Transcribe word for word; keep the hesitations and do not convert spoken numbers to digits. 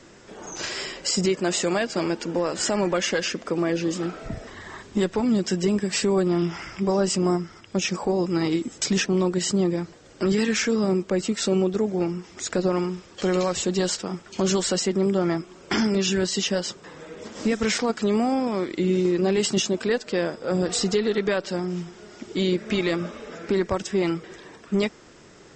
Сидеть на всем этом, это была самая большая ошибка в моей жизни. Я помню этот день как сегодня. Была зима, очень холодно и слишком много снега. Я решила пойти к своему другу, с которым провела все детство. Он жил в соседнем доме и живет сейчас. Я пришла к нему, и на лестничной клетке сидели ребята и пили, пили портвейн. Мне